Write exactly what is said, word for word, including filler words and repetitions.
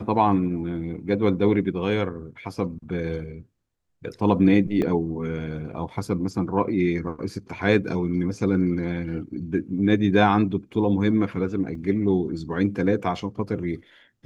طبعا جدول دوري بيتغير حسب آه، طلب نادي او آه، او حسب مثلا رأي رئيس اتحاد، او ان مثلا آه، د- النادي ده عنده بطولة مهمة فلازم اجل له اسبوعين ثلاثة عشان خاطر ي-